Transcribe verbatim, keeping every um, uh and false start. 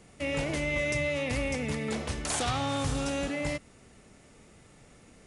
सावरे